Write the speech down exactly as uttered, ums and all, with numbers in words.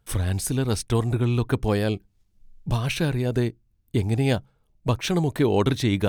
ഫ്രാൻസിലെ റെസ്റ്റോറന്റുകളിലൊക്കെ പോയാൽ ഭാഷ അറിയാതെ എങ്ങനെയാ ഭക്ഷണമൊക്കെ ഓഡർ ചെയ്യുക?